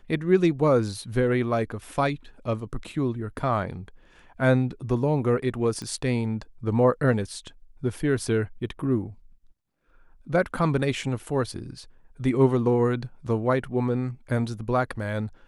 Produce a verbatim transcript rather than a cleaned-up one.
It really was very like a fight of a peculiar kind, and the longer it was sustained, the more earnest, the fiercer it grew. That combination of forces, the overlord, the white woman, and the black man,